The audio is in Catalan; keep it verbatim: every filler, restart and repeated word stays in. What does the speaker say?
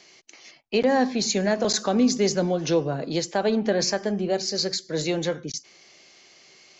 Era aficionat als còmics des de molt jove i estava interessat en diverses expressions artístiques.